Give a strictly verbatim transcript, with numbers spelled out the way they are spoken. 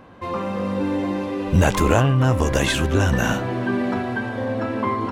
Naturalna woda źródlana.